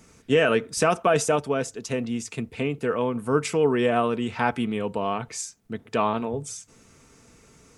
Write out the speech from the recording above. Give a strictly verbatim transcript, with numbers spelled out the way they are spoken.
Yeah, like South by Southwest attendees can paint their own virtual reality Happy Meal box, McDonald's.